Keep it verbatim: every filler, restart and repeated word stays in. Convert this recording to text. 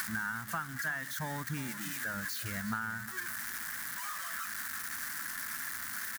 拿放在抽屉里的钱吗？